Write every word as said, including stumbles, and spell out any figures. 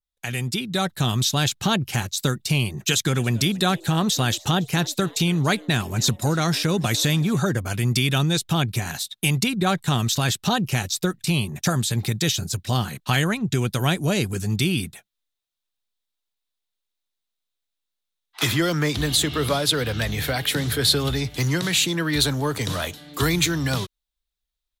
at Indeed.com slash Podcats thirteen. Just go to Indeed.com slash Podcats thirteen right now and support our show by saying you heard about Indeed on this podcast. Indeed.com slash Podcats thirteen. Terms and conditions apply. Hiring? Do it the right way with Indeed. If you're a maintenance supervisor at a manufacturing facility and your machinery isn't working right, Grainger knows